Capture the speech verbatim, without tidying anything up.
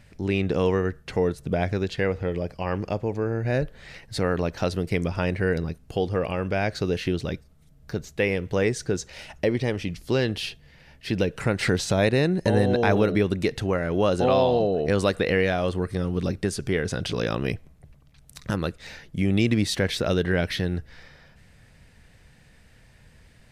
leaned over towards the back of the chair with her like arm up over her head. And so her like husband came behind her and like pulled her arm back so that she was like could stay in place, because every time she'd flinch, she'd like crunch her side in, and oh. then I wouldn't be able to get to where I was at oh. all. It was like the area I was working on would like disappear essentially on me. I'm like, you need to be stretched the other direction.